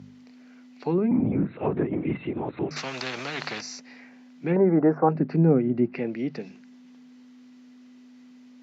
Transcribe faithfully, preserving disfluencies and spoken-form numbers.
Following news of the invasive mussels from the Americas, many readers wanted to know if they can be eaten.